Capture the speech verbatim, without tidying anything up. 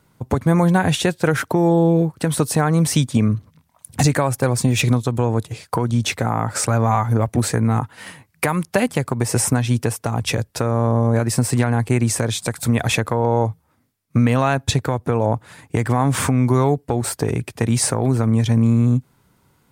Pojďme možná ještě trošku k těm sociálním sítím. Říkala jste vlastně, že všechno to bylo o těch kódíčkách, slevách, dva plus jedna. Kam teď jakoby se snažíte stáčet? Já když jsem si dělal nějaký research, tak co mě až jako milé překvapilo, jak vám fungují posty, které jsou zaměřený